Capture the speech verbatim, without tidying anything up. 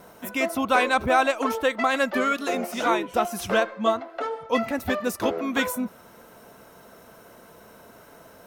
Geh zu deiner Perle und steck meinen Dödel in sie rein. Das ist Rap, Mann, und kein Fitnessgruppenwichsen.